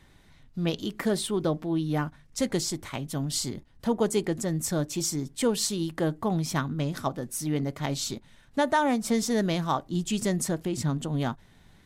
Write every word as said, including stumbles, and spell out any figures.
每一棵树都不一样。这个是台中市透过这个政策，其实就是一个共享美好的资源的开始。那当然城市的美好，宜居政策非常重要。